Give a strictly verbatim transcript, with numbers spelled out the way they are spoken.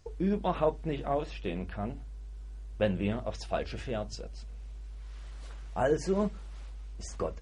überhaupt nicht ausstehen kann, wenn wir aufs falsche Pferd setzen. Also ist Gott